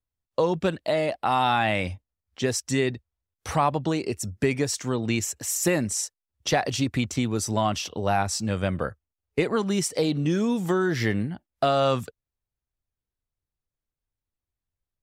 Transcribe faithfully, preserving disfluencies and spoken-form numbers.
OpenAI just did probably its biggest release since ChatGPT was launched last November. It released a new version of